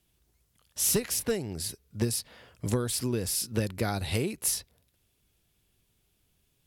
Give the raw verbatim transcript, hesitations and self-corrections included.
Six things this verse lists that God hates.